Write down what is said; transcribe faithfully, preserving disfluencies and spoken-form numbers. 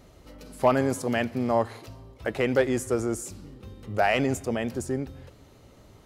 Von den Instrumenten noch erkennbar ist, dass es Weininstrumente sind.